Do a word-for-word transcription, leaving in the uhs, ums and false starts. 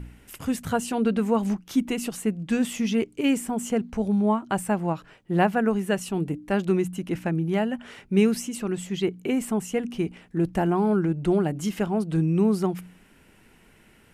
Frustration de devoir vous quitter sur ces deux sujets essentiels pour moi, à savoir la valorisation des tâches domestiques et familiales, mais aussi sur le sujet essentiel qui est le talent, le don, la différence de nos enfants.